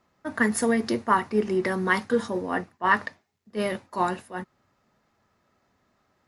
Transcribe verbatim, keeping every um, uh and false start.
Former Conservative Party leader Michael Howard backed their call for no.